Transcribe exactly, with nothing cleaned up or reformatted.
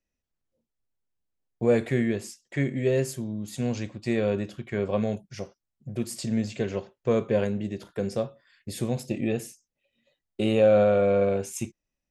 Ouais, que U S. Que U S ou sinon j'écoutais euh, des trucs euh, vraiment genre d'autres styles musicaux, genre pop, R and B, des trucs comme ça. Et souvent c'était U S. Et euh, c'est